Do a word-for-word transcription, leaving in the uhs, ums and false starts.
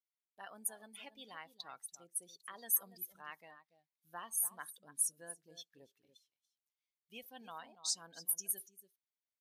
Bei unseren Happy Life Talks dreht sich alles um die Frage, was macht uns wirklich glücklich? Wir von Neu schauen uns diese